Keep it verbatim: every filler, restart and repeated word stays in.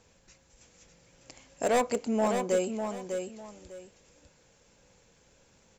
rocket monday